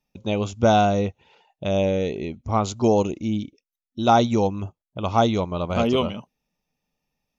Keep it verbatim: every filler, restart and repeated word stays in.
Nerosberg, eh, på hans gård i Lajom eller Hajom eller vad heter Hajom, det? Ja.